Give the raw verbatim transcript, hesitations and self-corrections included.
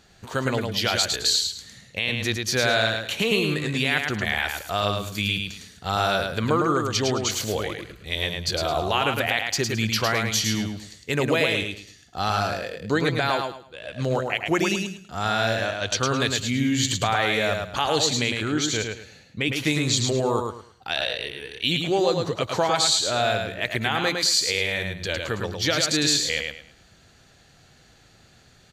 criminal, criminal justice. justice. And it uh, came in the aftermath of the uh, the murder of George Floyd, and uh, a lot of activity trying to, in a way, uh, bring about more equity, uh, a term that's used by uh, policymakers to make things more uh, equal ac- across uh, economics and uh, criminal justice and